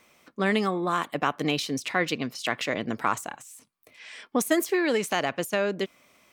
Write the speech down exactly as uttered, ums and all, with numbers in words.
learning a lot about the nation's charging infrastructure in the process. Well, since we released that episode,